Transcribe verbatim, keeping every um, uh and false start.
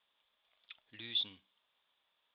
Lysen